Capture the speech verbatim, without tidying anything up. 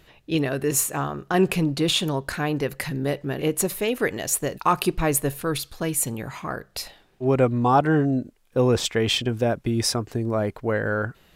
you know, this um, unconditional kind of commitment. It's a favoriteness that occupies the first place in your heart. Would a modern illustration of that be something like where